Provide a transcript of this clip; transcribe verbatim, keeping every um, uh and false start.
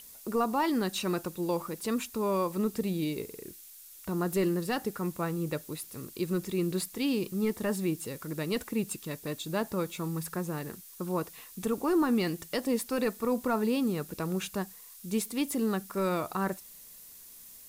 Глобально, чем это плохо? Тем, что внутри там отдельно взятой компании, допустим, и внутри индустрии нет развития, когда нет критики, опять же, да, то, о чем мы сказали. Вот. Другой момент — это история про управление, потому что действительно к арт